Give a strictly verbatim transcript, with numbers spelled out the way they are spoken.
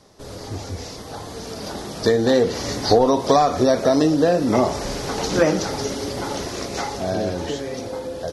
Then there, four o'clock, you are coming there? No. When? Uh,